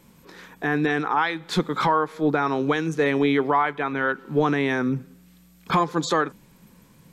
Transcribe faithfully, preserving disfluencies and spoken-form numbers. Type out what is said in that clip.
And then I took a car full down on Wednesday, and we arrived down there at one A M Conference started.